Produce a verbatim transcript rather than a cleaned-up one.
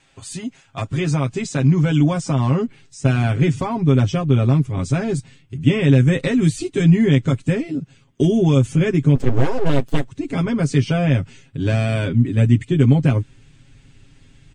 a présenté sa nouvelle loi cent un, sa réforme de la Charte de la langue française, eh bien, elle avait, elle aussi, tenu un cocktail aux frais des contribuables qui a coûté quand même assez cher. La, la députée de Montarville